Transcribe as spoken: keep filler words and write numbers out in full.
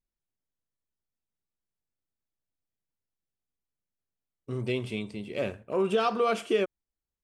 Entendi, entendi. É, o Diablo eu acho que é